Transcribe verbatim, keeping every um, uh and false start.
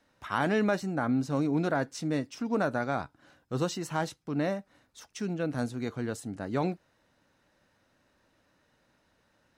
반을 마신 남성이 오늘 아침에 출근하다가 여섯 시 사십 분에 숙취운전 단속에 걸렸습니다. 영